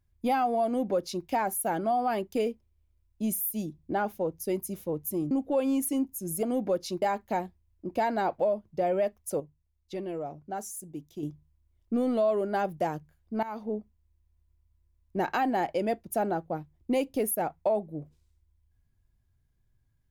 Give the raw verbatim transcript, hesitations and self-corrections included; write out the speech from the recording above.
ya nwụọ n'ụbọchị nke asaa n'ọnwa nke isii n'afọ twenty fourteen. Nnukwu onye isi ntụzi n'ụbọchị nke aka nke a na-akpọ Director General n'asụsụ Bekee n'ụlọ ọrụ NAFDAC na-ahụ na a na-emepụta nakwa na-ekesa ọgwụ